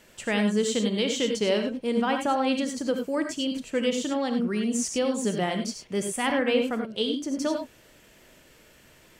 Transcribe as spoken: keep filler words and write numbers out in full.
Transition Initiative invites all ages to the fourteenth Traditional and Green Skills event this Saturday from eight until